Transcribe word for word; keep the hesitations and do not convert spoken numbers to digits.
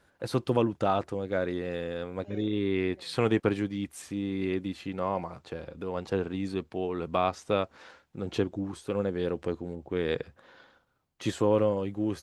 è sottovalutato magari, e magari ci sono dei pregiudizi e dici no, ma cioè, devo mangiare il riso e pollo e basta, non c'è gusto, non è vero, poi comunque ci sono i gusti.